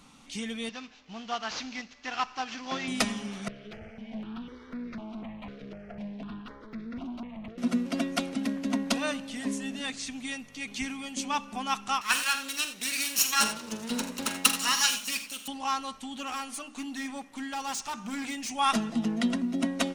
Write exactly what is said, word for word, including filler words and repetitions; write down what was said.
Келіп едім, мұнда да шымкенттіктер қаптап жүр ғой. Ей, келседек Шымкентке керуен жұмап, қонаққа айран менен берген жұмап. Қағай текті тұлғаны тудырғансың, күндей боп күллі алашқа бөлген жуақ.